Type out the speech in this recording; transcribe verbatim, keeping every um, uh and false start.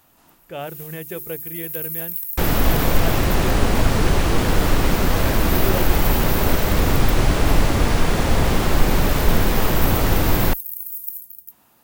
car धुण्याच्या प्रक्रियेदरम्यान